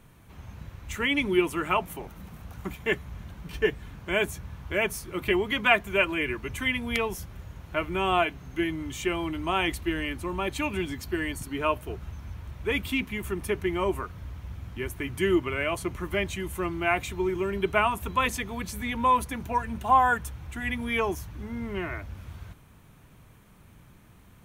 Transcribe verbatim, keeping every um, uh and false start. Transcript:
Training wheels are helpful. Okay, okay, that's, that's, okay, we'll get back to that later, but training wheels have not been shown in my experience or my children's experience to be helpful. They keep you from tipping over. Yes, they do, but they also prevent you from actually learning to balance the bicycle, which is the most important part. Training wheels. Mm.